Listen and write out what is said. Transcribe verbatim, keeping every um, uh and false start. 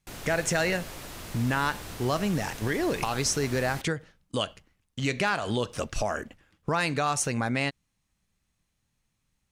Gotta tell you, not loving that. Really? Obviously a good actor. Look, you gotta look the part. Ryan Gosling, my man.